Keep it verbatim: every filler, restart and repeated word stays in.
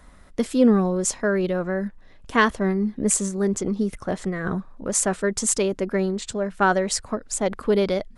The funeral was hurried over. Catherine, Missus Linton Heathcliff now, was suffered to stay at the Grange till her father's corpse had quitted it.